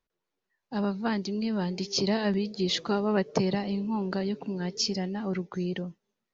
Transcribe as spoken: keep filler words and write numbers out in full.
abavandimwe bandikira abigishwa babatera inkunga yo kumwakirana urugwiro